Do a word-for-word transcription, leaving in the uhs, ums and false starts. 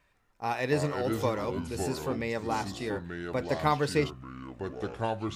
Uh, it is an uh, old is photo. An old this photo. is from May of this last year. Of but, last the conversation, year. but the conversation.